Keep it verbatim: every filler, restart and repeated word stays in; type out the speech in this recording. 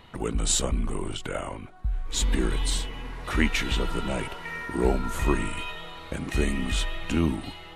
When the sun goes down, spirits, creatures of the night, roam free, and things do